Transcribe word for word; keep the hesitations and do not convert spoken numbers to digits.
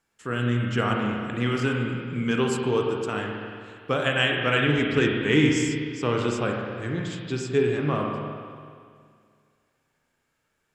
friend named Johnny, and he was in middle school at the time. But and I but I knew he played bass, so I was just like, maybe I should just hit him up.